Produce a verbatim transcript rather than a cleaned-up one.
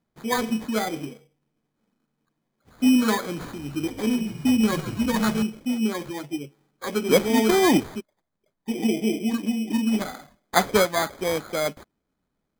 forty-two out of here. Female M Cs. Is there any females? If you don't have any females on here, other than yes, you do. Who, who, who, who, who, who do we have? I said Roxanne Shantz.